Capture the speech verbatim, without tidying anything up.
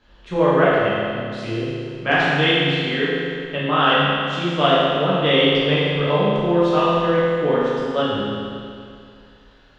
To our reckoning, you see it. Master Davey's here, and mine, she's like, one day to make her own poor solitary course to London.